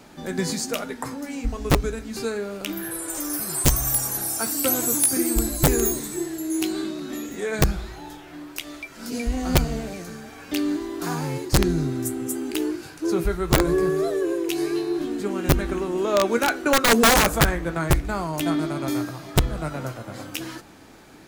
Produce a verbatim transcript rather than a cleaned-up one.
And then she started to cream a little bit, and you say, uh, I'd rather be with you. Yeah. Yeah. Uh, I do. So if everybody can join and make a little love. We're not doing the war thing tonight. No, no, no, no, no, no, no. No, no, no, no, no, no.